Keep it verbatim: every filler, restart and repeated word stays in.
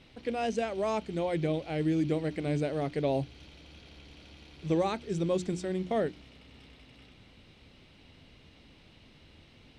Recognize that rock? No, I don't. I really don't recognize that rock at all. The rock is the most concerning part.